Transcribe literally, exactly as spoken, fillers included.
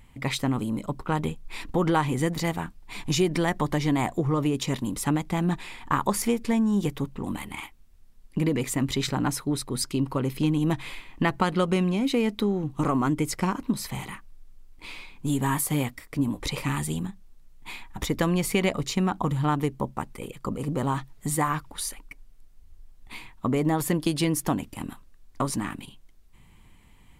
kaštanovými obklady, podlahy ze dřeva, židle potažené uhlově černým sametem a osvětlení je tu tlumené. Kdybych sem přišla na schůzku s kýmkoliv jiným, napadlo by mě, že je tu romantická atmosféra. Dívá se, jak k němu přicházím, a přitom mě sjede očima od hlavy po paty, jako bych byla zákusek. Objednal jsem ti gin s tonikem, oznámí.